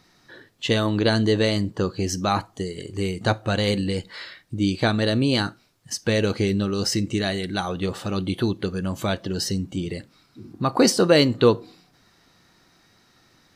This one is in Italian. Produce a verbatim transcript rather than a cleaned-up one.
c'è un grande vento che sbatte le tapparelle di camera mia, spero che non lo sentirai nell'audio, farò di tutto per non fartelo sentire. Ma questo vento